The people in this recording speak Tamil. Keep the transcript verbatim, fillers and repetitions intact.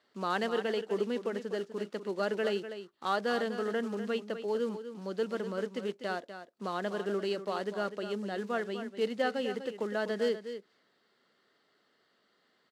மாணவர்களை கொடுமைப்படுத்துதல் குறித்த புகார்களை ஆதாரங்களுடன் முன்வைத்த போதும் முதல்வர் மறுத்துவிட்டார். மாணவர்களுடைய பாதுகாப்பையும் நல்வாழ்வையும் பெரிதாக எடுத்துக் கொள்ளாதது